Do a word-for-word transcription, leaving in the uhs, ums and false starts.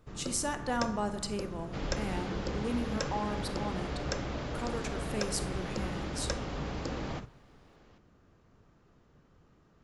She sat down by the table and, leaning her arms on it, covered her face with her hands.